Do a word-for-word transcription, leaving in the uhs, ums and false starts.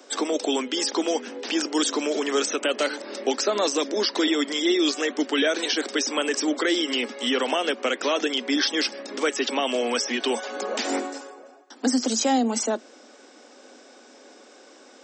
Колумбійському, Пітсбурзькому університетах. Оксана Забужко є однією з найпопулярніших письменниць в Україні. Її романи перекладені більш ніж двадцятьма мовами світу. Ми зустрічаємося